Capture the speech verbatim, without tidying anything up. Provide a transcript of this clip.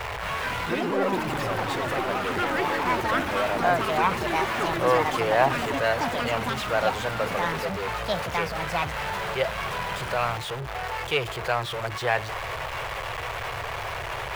Oke ya, kita yang sembilan ratusan baru pakai tiga D. Oke, kita langsung aja. Ya, kita langsung. Oke, kita langsung aja.